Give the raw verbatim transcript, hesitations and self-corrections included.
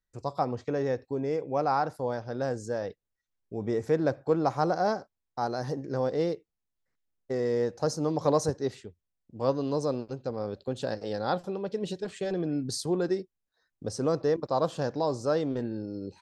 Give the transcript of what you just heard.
تتوقع المشكلة دي هتكون ايه، ولا عارف هو هيحلها ازاي، وبيقفل لك كل حلقة على اللي هو ايه, إيه تحس ان هم خلاص هيتقفشوا، بغض النظر ان انت ما بتكونش يعني عارف ان هم اكيد مش هيتقفشوا يعني من بالسهولة دي، بس اللي هو انت ايه ما تعرفش هيطلعوا ازاي من